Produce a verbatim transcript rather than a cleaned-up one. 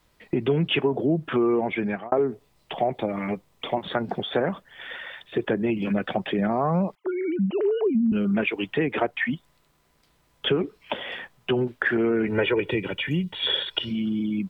et donc qui regroupe euh, en général trente à trente-cinq concerts. Cette année, il y en a trente et un. Une majorité est gratuite. Donc, euh, une majorité est gratuite, ce qui